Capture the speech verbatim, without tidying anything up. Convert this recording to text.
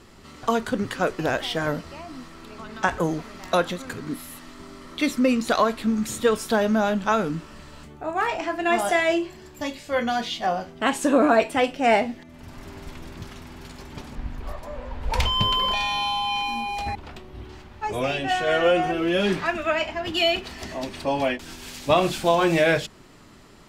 I couldn't cope without Sharon at all. I just couldn't. Just means that I can still stay in my own home. All right, have a nice right. day. Thank you for a nice shower. That's all right, take care. Okay. Hi, morning, Sharon, how are you? I'm all right, how are you? I'm fine. Mum's fine, yes.